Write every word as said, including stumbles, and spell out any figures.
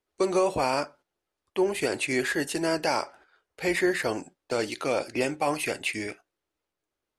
温哥华东选区是加拿大佩斯省的一个联邦选区。